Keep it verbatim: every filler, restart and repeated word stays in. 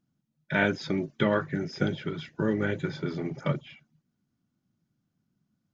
Add some dark and sensuous romanticism touch.